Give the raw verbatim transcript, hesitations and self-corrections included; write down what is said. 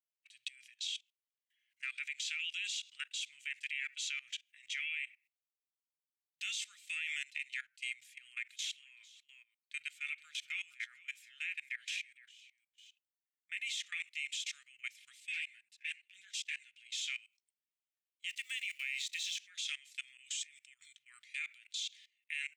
to do this. Now, having settled this, let's move into the episode. Enjoy! Does refinement in your team feel like a slog? Do developers go there with lead in their shoes? Many Scrum teams struggle with refinement, and understandably so. Yet in many ways, this is where some of the most important work happens, and